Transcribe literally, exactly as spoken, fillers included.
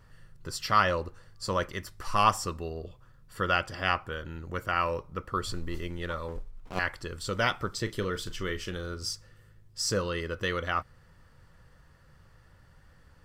this child. So like it's possible for that to happen without the person being, you know, active. So that particular situation is silly that they would have.